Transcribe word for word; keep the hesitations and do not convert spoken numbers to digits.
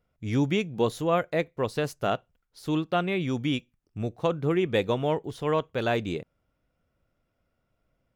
য়ুৱীক বচোৱাৰ এক প্ৰচেষ্টাত চুলতানে য়ুৱীক মুখত ধৰি বেগমৰ ওচৰত পেলাই দিয়ে।